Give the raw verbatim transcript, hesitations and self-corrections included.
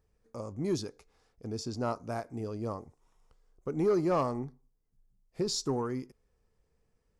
of music. And this is not that Neil Young. But Neil Young, his story